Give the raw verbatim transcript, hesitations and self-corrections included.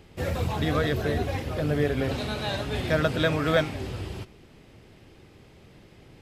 DYFI എന്ന പേരിൽ കേരളത്തിലെ മുഴുവൻ